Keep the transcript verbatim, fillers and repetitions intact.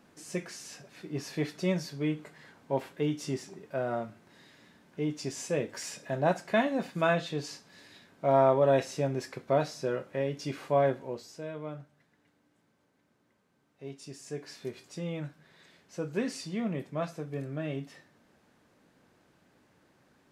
six is fifteenth week of eighty, uh, eighty-six, and that kind of matches uh, what I see on this capacitor, eighty-five oh seven, eighty-six fifteen. So this unit must have been made